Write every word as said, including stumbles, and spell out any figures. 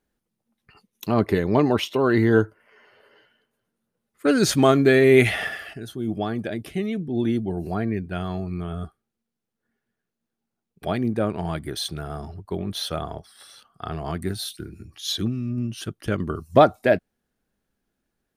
Okay, one more story here for this Monday as we wind down. Can you believe we're winding down, uh, winding down August now? We're going south on August and soon September. But that